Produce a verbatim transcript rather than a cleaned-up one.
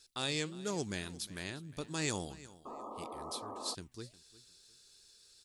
I am no man's man but my own, he answered simply.